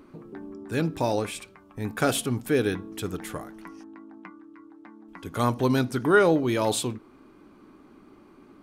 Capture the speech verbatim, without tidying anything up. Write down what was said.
then polished and custom fitted to the truck. To complement the grille, we also